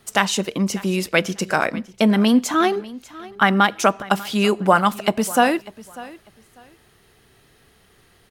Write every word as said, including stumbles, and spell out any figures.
stash of interviews ready to go. In the meantime, I might drop a few one-off episodes